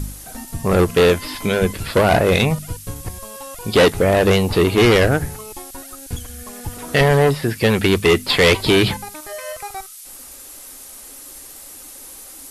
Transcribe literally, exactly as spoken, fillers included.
A little bit of smooth flying. Get right into here. And this is gonna be a bit tricky.